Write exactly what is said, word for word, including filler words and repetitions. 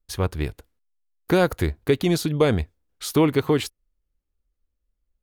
в ответ. «Как ты? Какими судьбами? Столько хочется